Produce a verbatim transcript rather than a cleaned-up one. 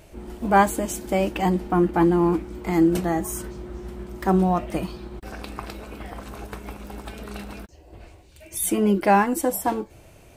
basa steak and pampano, and that's kamote. Sinigang sa sam